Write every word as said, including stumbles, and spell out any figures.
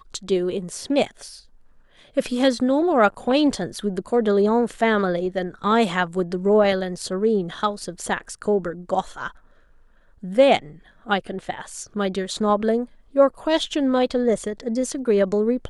to do in Smith's. If he has no more acquaintance with the Coeur de Lion family than I have with the royal and serene house of Saxe-Coburg-Gotha, then, I confess, my dear Snobling, your question might elicit a disagreeable reply.